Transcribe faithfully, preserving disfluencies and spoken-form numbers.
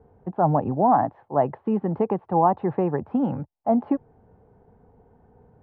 It's on what you want, like season tickets to watch your favorite team, and two